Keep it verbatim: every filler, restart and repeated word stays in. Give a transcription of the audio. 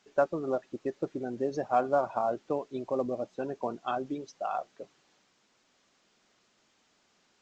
progettato dall'architetto finlandese Halvar Aalto in collaborazione con Albin Stark.